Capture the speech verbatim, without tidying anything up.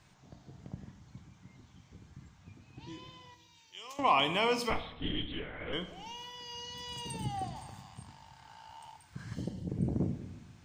You alright? Noah's rescued you.